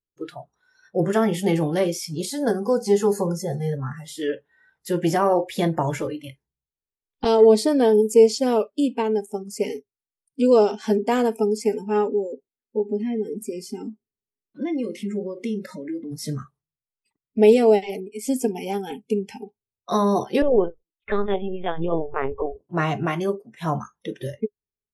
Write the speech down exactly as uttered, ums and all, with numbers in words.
不同。我不知道你是哪种类型，你是能够接受风险类的吗？还是就比较偏保守一点？呃，我是能接受一般的风险，如果很大的风险的话，我我不太能接受。那你有听说过定投这个东西吗？没有诶，你是怎么样啊？定投？哦，因为我刚才听你讲你有买股买买那个股票嘛，对不对？